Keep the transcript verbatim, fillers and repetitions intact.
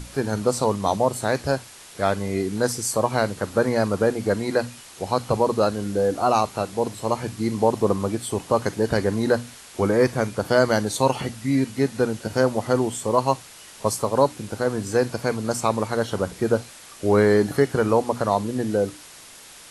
الهندسة والمعمار ساعتها، يعني الناس الصراحة يعني كانت بانية مباني جميلة. وحتى برضه يعني القلعة بتاعت برضه صلاح الدين برضه لما جيت صورتها كانت لقيتها جميلة، ولقيتها انت فاهم يعني صرح كبير جدا انت فاهم وحلو الصراحة. فاستغربت انت فاهم ازاي انت فاهم الناس عملوا حاجة شبه كده. والفكرة اللي هم كانوا عاملين